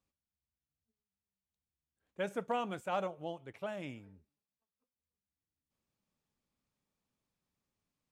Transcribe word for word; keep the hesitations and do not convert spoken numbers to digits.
That's the promise I don't want to claim.